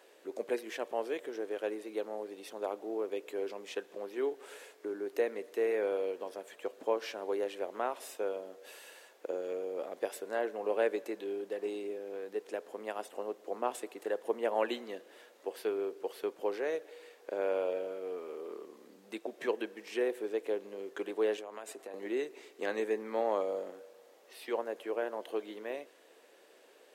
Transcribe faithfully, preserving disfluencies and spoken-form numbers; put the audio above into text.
Le complexe du chimpanzé, que j'avais réalisé également aux éditions d'Argo avec Jean-Michel Ponzio. Le, le thème était, euh, dans un futur proche, un voyage vers Mars. Euh, euh, un personnage dont le rêve était de, d'aller, euh, d'être la première astronaute pour Mars et qui était la première en ligne pour ce, pour ce projet. Euh, des coupures de budget faisaient ne, que les voyages vers Mars étaient annulés. Et un événement euh, surnaturel, entre guillemets,